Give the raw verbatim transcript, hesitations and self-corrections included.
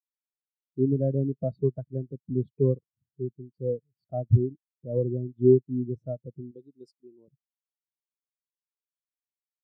Email I D आणि password टाकल्यानंतर play store हे तुमचं स्टार्ट होईल. त्यावर जाऊन जिओ टी व्ही जसं आता तुम्ही बघितलं स्क्रीनवर